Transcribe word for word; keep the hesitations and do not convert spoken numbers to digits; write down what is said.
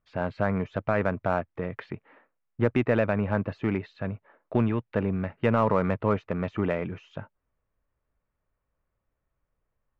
sään sängyssä päivän päätteeksi ja piteleväni häntä sylissäni, kun juttelimme ja nauroimme toistemme syleilyssä.